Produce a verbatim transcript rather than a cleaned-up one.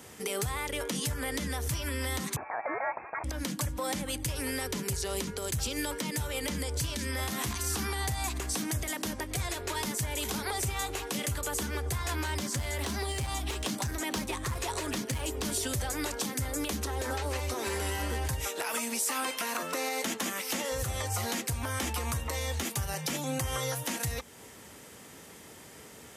De barrio y yo una nena fina. Mi cuerpo de vitrina, con mis ojitos chinos que no vienen de China. Si me ve, si mete la plata que lo puede hacer. Y vamos al cien, qué rico pasamos hasta el amanecer. Muy bien, que cuando me vaya haya un replay. Estoy sudando Chanel mientras lo hago con él. La baby sabe karate, ajedrez en la cama que mate. Espada china y hasta ready.